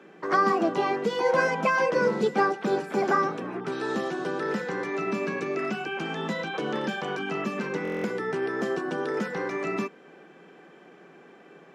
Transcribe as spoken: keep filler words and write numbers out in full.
ある時はたぬきとキスを